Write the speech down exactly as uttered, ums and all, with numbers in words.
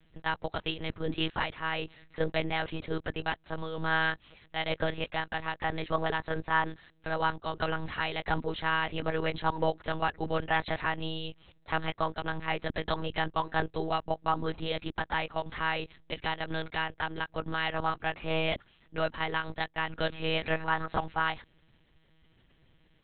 ตามปกติในพื้นที่ฝ่ายไทยซึ่งเป็นแนวที่ถือปฏิบัติเสมอมาแต่ได้เกิดเหตุการณ์ปะทะกันในช่วงเวลาสั้นๆระหว่างกองกำลังไทยและกัมพูชาที่บริเวณช่องบกจังหวัดอุบลราชธานีทำให้กองกำลังไทยจะเป็นต้องมีการป้องกันตัวปกป้องพื้นที่อธิปไตยของไทยเป็นการดำเนินการตามหลักกฎหมายระหว่างประเทศโดยภายหลังจากการเกิดเหตุรัฐบาลทั้งสองฝ่าย